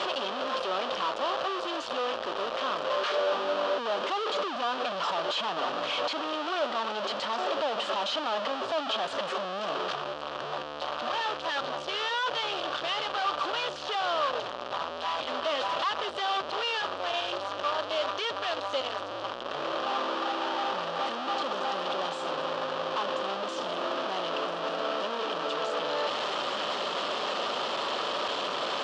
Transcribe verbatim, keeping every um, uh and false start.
Train join Tata using slow Google Come. Welcome to the Young and Hot channel. Today we're going to talk about fashion icon Francesca Fumio. Welcome to the incredible quiz show. In this episode, we are playing for the differences. Welcome to the third lesson. I promise you that it will be very interesting.